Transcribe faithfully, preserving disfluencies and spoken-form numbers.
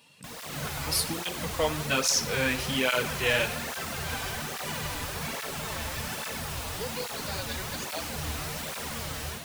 Hast du mitbekommen, dass äh, hier der...